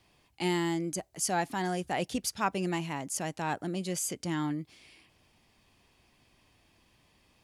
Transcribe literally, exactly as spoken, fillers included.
And so I finally thought, it keeps popping in my head. So I thought, let me just sit down